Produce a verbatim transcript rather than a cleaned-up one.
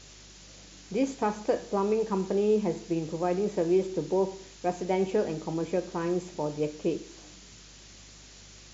This trusted plumbing company has been providing service to both residential and commercial clients for decades